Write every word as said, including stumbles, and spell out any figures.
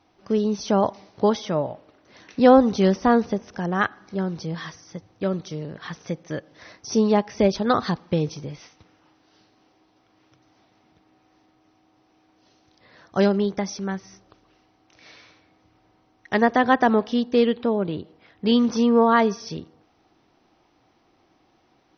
福音書ご章よんじゅうさん節からよんじゅうはち節、よんじゅうはち節、新約聖書のはちページです。お読みいたします。あなた方も聞いている通り、隣人を愛し、